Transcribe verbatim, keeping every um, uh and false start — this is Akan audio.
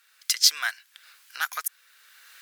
Techiman na ot